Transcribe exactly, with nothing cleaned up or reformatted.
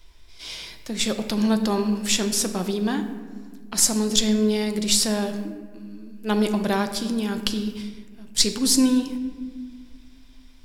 Takže o tomhletom všem se bavíme a samozřejmě, když se na mě obrátí nějaký příbuzný,